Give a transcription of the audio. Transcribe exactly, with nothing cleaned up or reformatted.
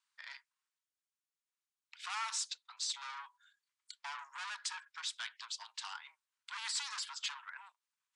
Okay? Fast and slow are relative perspectives on time. Now you see this with children.